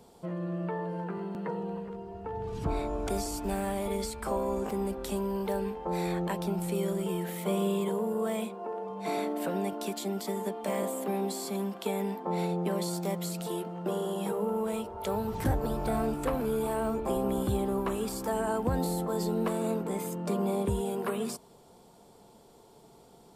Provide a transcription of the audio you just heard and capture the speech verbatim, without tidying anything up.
This night is cold in the kingdom. I can feel you fade away. From the kitchen to the bathroom sinking. Your steps keep me awake. Don't cut me down, throw me out, leave me here to waste. I once was a man with dignity and grace.